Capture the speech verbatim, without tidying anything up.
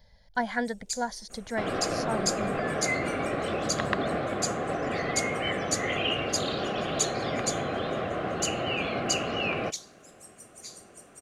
I handed the glasses to Drake silently.